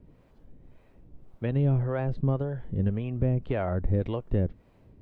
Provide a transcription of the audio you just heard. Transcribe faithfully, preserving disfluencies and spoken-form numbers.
Many a harassed mother in a mean backyard had looked at